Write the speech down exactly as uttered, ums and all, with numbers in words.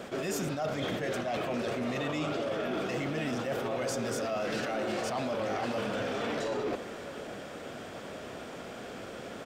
This is nothing compared to back home. The humidity, the humidity is definitely worse than this uh, the dry heat. So I'm loving it. I'm loving it.